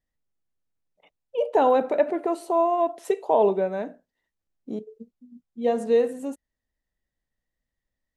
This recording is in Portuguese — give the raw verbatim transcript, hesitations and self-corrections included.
Então, é, por- é porque eu sou psicóloga, né? E, e às vezes,